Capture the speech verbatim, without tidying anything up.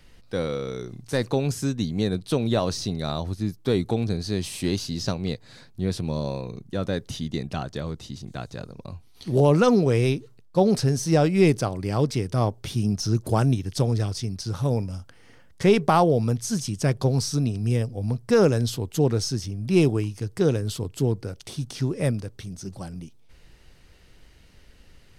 的在公司里面的重要性啊，或是对工程师的学习上面，你有什么要再提点大家或提醒大家的吗？我认为工程师要越早了解到品质管理的重要性之后呢，可以把我们自己在公司里面我们个人所做的事情列为一个个人所做的 T Q M 的品质管理。